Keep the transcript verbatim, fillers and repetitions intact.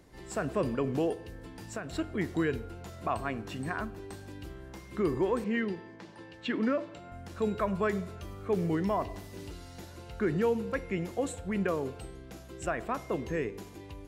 sản phẩm đồng bộ, sản xuất ủy quyền, bảo hành chính hãng. Cửa gỗ Hue, chịu nước, không cong vênh, không mối mọt. Cửa nhôm vách kính Ost Window, giải pháp tổng thể,